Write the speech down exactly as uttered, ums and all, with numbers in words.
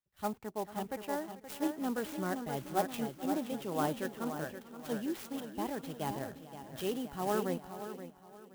Comfortable temperature? Sleep Number smart beds let you individualize your comfort, so you sleep better together. J D Power Rate.